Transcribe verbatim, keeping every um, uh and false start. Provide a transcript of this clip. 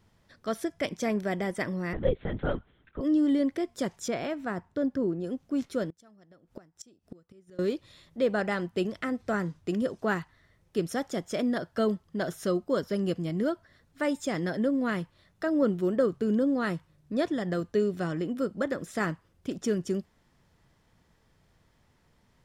có sức cạnh tranh và đa dạng hóa về sản phẩm, cũng như liên kết chặt chẽ và tuân thủ những quy chuẩn trong hoạt động quản trị của thế giới để bảo đảm tính an toàn, tính hiệu quả, kiểm soát chặt chẽ nợ công, nợ xấu của doanh nghiệp nhà nước, vay trả nợ nước ngoài, các nguồn vốn đầu tư nước ngoài, nhất là đầu tư vào lĩnh vực bất động sản, thị trường chứng